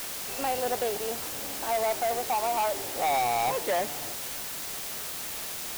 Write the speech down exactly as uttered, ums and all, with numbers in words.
My little baby. I love her with all my heart. Aw, okay.